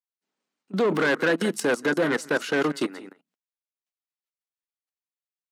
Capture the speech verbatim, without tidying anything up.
Добрая традиция, с годами ставшая рутиной.